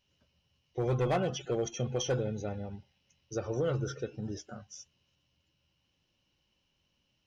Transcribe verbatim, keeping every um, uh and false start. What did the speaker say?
Powodowany ciekawością poszedłem za nią, zachowując dyskretny dystans.